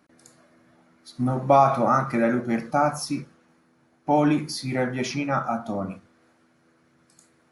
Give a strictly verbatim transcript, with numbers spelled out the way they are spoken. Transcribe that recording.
Snobbato anche dai lupertazzi, Paulie si riavvicina a Tony.